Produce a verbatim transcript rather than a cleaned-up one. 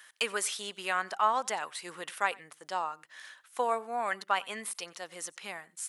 It was he beyond all doubt who had frightened the dog, forewarned by instinct of his appearance,